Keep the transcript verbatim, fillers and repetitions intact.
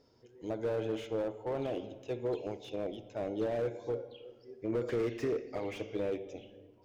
Amagaju ashobora kubona igitego umukino ugitangira ariko Yumba Kayate ahusha penaliti.